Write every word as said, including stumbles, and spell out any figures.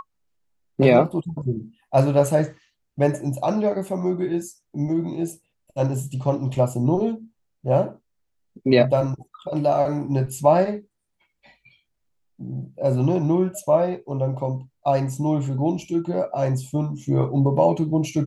Das macht Ja. total Sinn. Also das heißt, wenn es ins Anlagevermögen ist, Mögen ist, dann ist es die Kontenklasse null, ja, Ja. dann Anlagen eine zwei, also ne, null, zwei und dann kommt eins null für Grundstücke, eins fünf für unbebaute Grundstücke